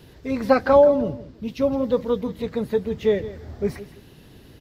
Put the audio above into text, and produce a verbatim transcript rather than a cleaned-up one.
Exact ca omul. Nici omul de producție când se duce